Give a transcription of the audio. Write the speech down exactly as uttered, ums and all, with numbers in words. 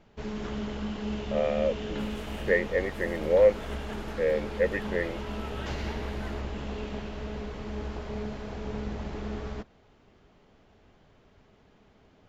uh, paint anything he wants and everything.